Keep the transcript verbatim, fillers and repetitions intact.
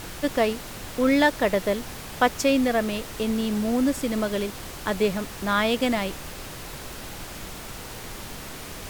കൈ, ഉള്ള കടതൽ, പച്ചൈ നിറമേ എന്നീ മൂന്ന് സിനിമകളിൽ അദ്ദേഹം നായകനായി